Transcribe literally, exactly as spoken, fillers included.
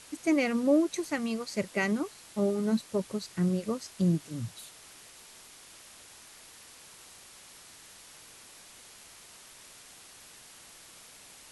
¿Es tener muchos amigos cercanos o unos pocos amigos íntimos?